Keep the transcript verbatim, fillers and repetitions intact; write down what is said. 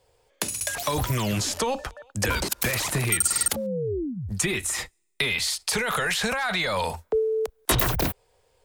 Ook non-stop de beste hits. Dit is Truckers Radio.